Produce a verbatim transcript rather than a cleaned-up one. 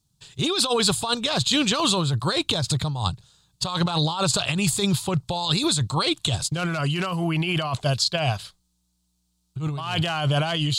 He was always a fun guest. June Jones was always a great guest to come on. Talk about a lot of stuff, anything football. He was a great guest. No, no, no. You know who we need off that staff? Who do we My need? guy that I used